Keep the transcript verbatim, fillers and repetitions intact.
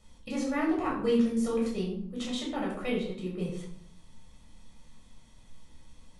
It is a roundabout wheedling sort of thing, which I should not have credited you with.